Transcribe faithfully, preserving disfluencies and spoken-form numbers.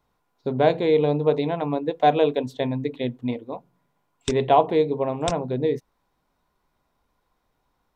So back வியூவில் வந்து பார்த்திங்கன்னா நம்ம வந்து பேரலல் கன்ஸ்ட்ரெயின் வந்து க்ரியேட் பண்ணியிருக்கோம். இது டாப் வியூக்கு போனோம்னா நமக்கு வந்து